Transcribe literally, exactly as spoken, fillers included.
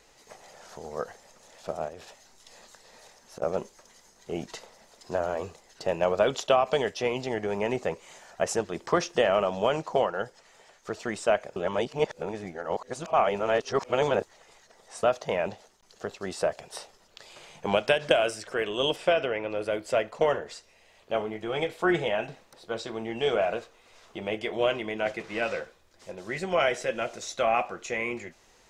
four, five, seven, eight, nine, ten. Now without stopping or changing or doing anything, I simply push down on one corner for three seconds. Then my hand, and then I choke this left hand for three seconds. And what that does is create a little feathering on those outside corners. Now when you're doing it freehand, especially when you're new at it, you may get one, you may not get the other. And the reason why I said not to stop or change or